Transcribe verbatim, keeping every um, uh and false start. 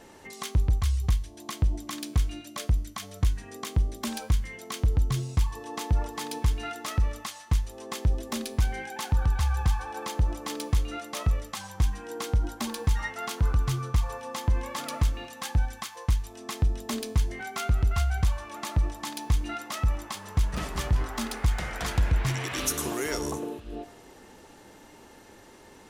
It's Korea.